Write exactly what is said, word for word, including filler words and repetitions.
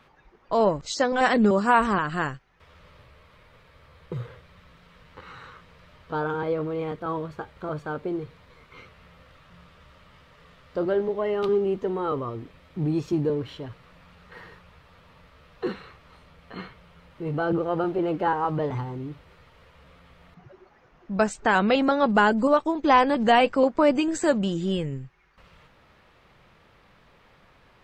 Oh, siya nga ano, ha ha ha. Parang ayaw mo na yata akong kausapin eh. Tagal mo kayang hindi tumawag. Busy daw siya. May bago ka bang pinagkakabalahan? Basta may mga bago akong plano, Daiko, pwedeng sabihin.